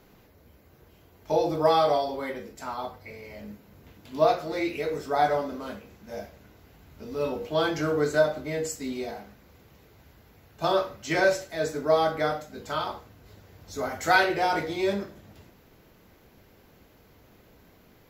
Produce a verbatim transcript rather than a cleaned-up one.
pulled the rod all the way to the top, and luckily it was right on the money. The, the little plunger was up against the uh, pump just as the rod got to the top. So I tried it out again.